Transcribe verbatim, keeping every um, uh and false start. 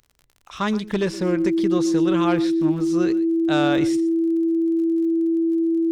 hangi klasördeki dosyaları harcamamızı e,